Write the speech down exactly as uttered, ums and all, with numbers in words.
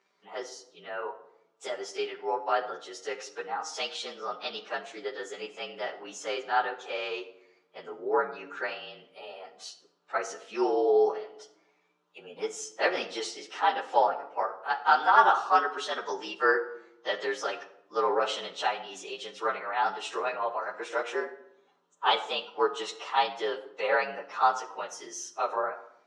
has, you know, devastated worldwide logistics, but now sanctions on any country that does anything that we say is not okay, and the war in Ukraine, and price of fuel, and I mean, it's, everything just is kind of falling apart. I, I'm not one hundred percent a believer that there's like little Russian and Chinese agents running around destroying all of our infrastructure. I think we're just kind of bearing the consequences of our